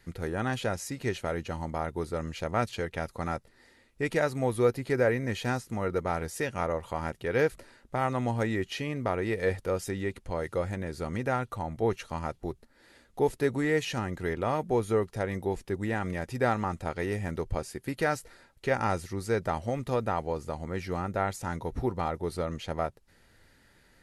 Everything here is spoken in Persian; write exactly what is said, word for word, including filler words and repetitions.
امتحانش از سی کشور جهان برگزار می شود شرکت کند. یکی از موضوعاتی که در این نشست مورد بررسی قرار خواهد گرفت، برنامه‌های چین برای احداث یک پایگاه نظامی در کامبوج خواهد بود. گفتگوی شانگری-لا بزرگترین گفتگوی امنیتی در منطقه هندو پاسیفیک است که از روز دهم تا دوازدهم ژوئن در سنگاپور برگزار می شود.